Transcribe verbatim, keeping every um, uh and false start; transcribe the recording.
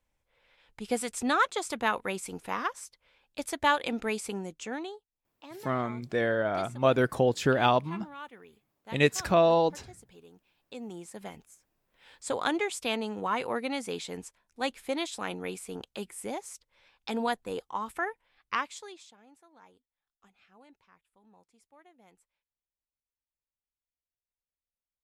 Because it's not just about racing fast, it's about embracing the journey and from the their uh, Mother Culture album. And it's called participating in these events. So understanding why organizations like Finish Line Racing exist and what they offer actually shines a light on how impactful multi-sport events